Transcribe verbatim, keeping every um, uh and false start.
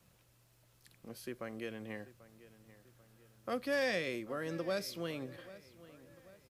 Let's see if I can get in here. Okay, we're in the West Wing.